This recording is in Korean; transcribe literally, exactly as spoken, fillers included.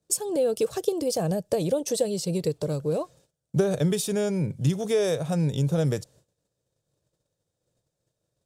해상 내역이 확인되지 않았다 이런 주장이 제기됐더라고요. 네, 엠비씨는 미국의 한 인터넷 매체